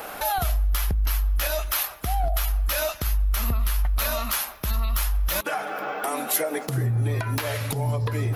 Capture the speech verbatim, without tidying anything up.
I'm tryna crit neck on her bitch.